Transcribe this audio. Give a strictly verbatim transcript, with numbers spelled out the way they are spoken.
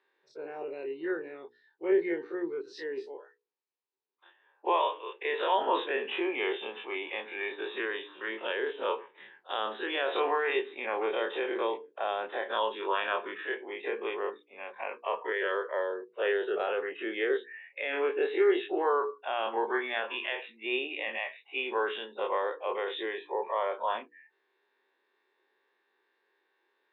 It's been out about a year now. What have you improved with the Series four? Well, it's almost been two years since we introduced the Series three player, so um, so yeah, so we're it's you know with our typical uh, technology lineup, we we typically you know kind of upgrade our, our players about every two years, and with the Series four, um, we're bringing out the X D and X T versions of our of our Series four product line.